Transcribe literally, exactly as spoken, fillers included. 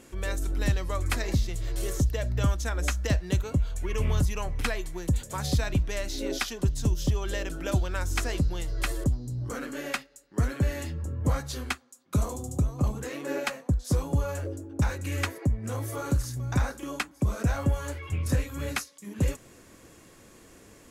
Master plan and rotation. Get stepped on, tryna step, nigga. We the ones you don't play with. My shawty bad, she a shooter too. She'll let it blow when I say when. Run it man, run it man, watch him go. Oh, they mad, so what? I give no fucks. I do what I want. Take risks, you live.